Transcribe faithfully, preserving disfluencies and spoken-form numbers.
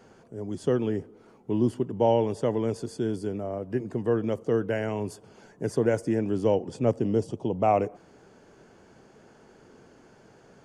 And we certainly were loose with the ball in several instances and uh, didn't convert enough third downs. And so that's the end result. There's nothing mystical about it.